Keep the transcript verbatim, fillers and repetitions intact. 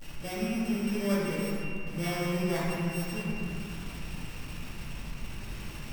Kami tentu wajar bahawa wakil miskin